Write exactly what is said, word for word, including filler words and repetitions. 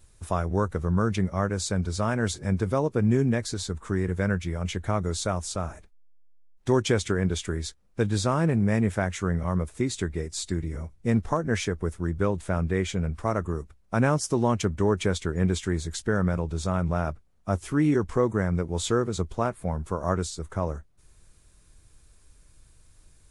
work of emerging artists and designers and develop a new nexus of creative energy on Chicago's South Side. Dorchester Industries, the design and manufacturing arm of Theastergates Studio, in partnership with Rebuild Foundation and Prada Group, announced the launch of Dorchester Industries Experimental Design Lab, a three-year program that will serve as a platform for artists of color,